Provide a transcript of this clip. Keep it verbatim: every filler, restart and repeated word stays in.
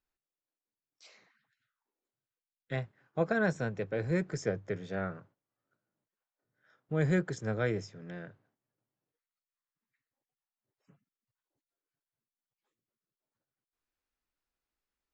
え、若菜さんってやっぱ エフエックス やってるじゃん。もう エフエックス 長いですよね。